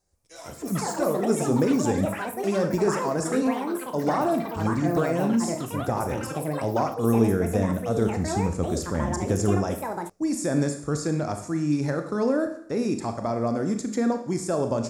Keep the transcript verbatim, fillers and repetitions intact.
So this is amazing. And because honestly, a lot of beauty brands got it a lot earlier than other consumer-focused brands, because they were like, we send this person a free hair curler, they talk about it on their YouTube channel, we sell a bunch